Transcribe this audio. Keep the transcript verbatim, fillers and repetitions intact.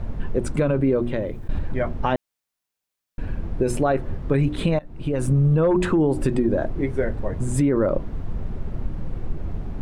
It's gonna be okay. Yeah. I this life, but he can't. He has no tools to do that. Exactly. Zero.